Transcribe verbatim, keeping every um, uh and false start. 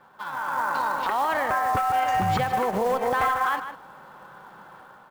और जब होता